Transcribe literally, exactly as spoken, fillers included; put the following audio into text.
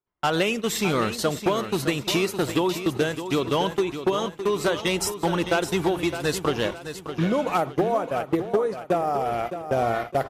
Além do senhor, Além do são senhor, quantos são dentistas quantos ou estudantes de odonto e quantos agentes comunitários envolvidos nesse projeto? No, agora, depois da, da, da